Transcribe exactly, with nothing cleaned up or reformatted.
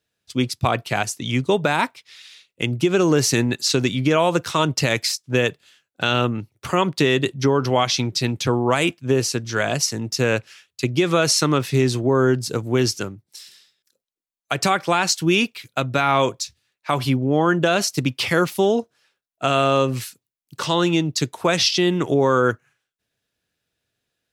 this week's podcast, that you go back and give it a listen so that you get all the context that um, prompted George Washington to write this address and to, to give us some of his words of wisdom. I talked last week about how he warned us to be careful of calling into question or